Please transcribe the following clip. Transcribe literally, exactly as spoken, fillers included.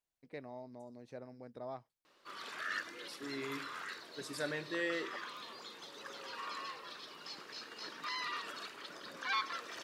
que no, no, no hicieron un buen trabajo. Sí, precisamente